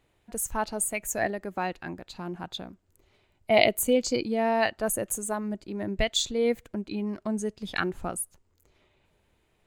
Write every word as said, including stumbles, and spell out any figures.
des Vaters sexuelle Gewalt angetan hatte. Er erzählte ihr, dass er zusammen mit ihm im Bett schläft und ihn unsittlich anfasst.